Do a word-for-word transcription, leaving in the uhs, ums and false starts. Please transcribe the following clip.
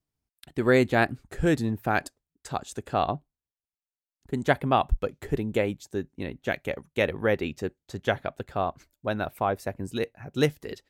The rear jack could, in fact, touch the car. Couldn't jack him up, but could engage the, you know, jack, get get it ready to, to jack up the car when that five seconds lit, had lifted.